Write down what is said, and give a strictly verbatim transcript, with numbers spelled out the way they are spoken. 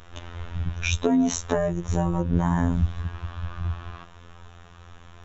что не ставит заводная.